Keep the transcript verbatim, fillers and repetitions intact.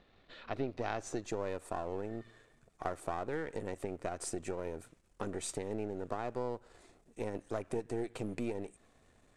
I think that's the joy of following our Father, and I think that's the joy of understanding in the Bible, and like that there can be an